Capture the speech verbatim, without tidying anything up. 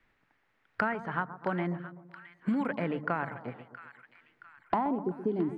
Kaisa Happonen, Mur eli karhu. Äänitys Silens